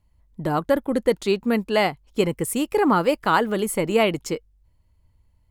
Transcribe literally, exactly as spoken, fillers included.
Doctor குடுத்த ட்ரீட்மெண்ட்ல எனக்கு சீக்கிரமாவே கால் வலி சரியாயிடுச்சு.